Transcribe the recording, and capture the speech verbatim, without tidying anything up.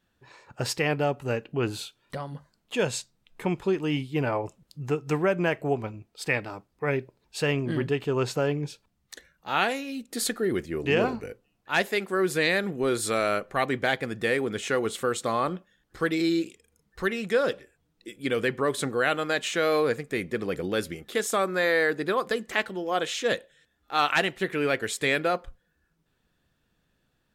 a stand-up that was dumb, just completely, you know, the the redneck woman stand-up, right? Saying mm. ridiculous things. I disagree with you a yeah? little bit. I think Roseanne was uh, probably back in the day when the show was first on, pretty pretty good. You know, they broke some ground on that show. I think they did like a lesbian kiss on there. They did. They tackled a lot of shit. Uh, I didn't particularly like her stand-up.